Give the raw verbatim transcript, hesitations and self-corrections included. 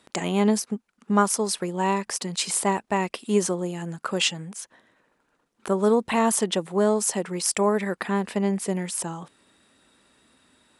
Diana's muscles relaxed and she sat back easily on the cushions. The little passage of Will's had restored her confidence in herself.